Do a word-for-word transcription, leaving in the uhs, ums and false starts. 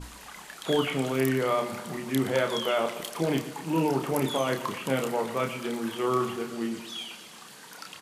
Fortunately, um, we do have about twenty, a little over twenty-five percent of our budget in reserves that we